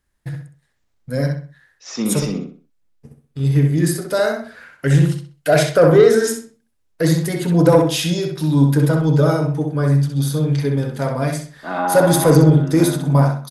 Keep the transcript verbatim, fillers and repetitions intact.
né? Sim, Só que sim. em revista tá, a gente acho que talvez a gente tenha que mudar o título, tentar mudar um pouco mais a introdução, incrementar mais, sabe, fazer um texto com Ah, uma